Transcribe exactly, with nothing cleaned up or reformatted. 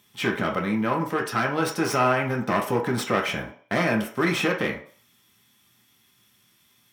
Furniture company known for timeless design and thoughtful construction, and free shipping.